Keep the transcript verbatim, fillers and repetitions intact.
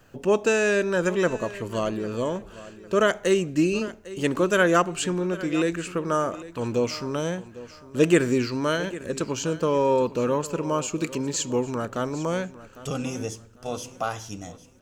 Οπότε ναι, δεν βλέπω κάποιο value εδώ. Τώρα έι ντι, γενικότερα η άποψή μου είναι ότι οι Lakers πρέπει να τον δώσουν. Δεν κερδίζουμε. Έτσι όπως είναι το, το roster μας, ούτε κινήσεις μπορούμε να κάνουμε. Τον είδες πως πάχινε?